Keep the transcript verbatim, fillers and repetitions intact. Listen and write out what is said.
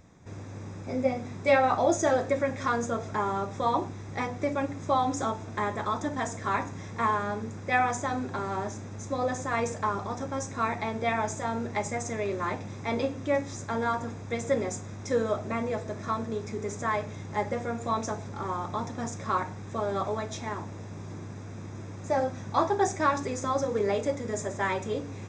And then there are also different kinds of uh, form, uh, different forms of uh, the AutoPass card. Um, there are some uh, smaller size uh, AutoPass card, and there are some accessory like, and it gives a lot of business to many of the company to decide uh, different forms of uh, AutoPass card for the O H L. So AutoPass cards is also related to the society.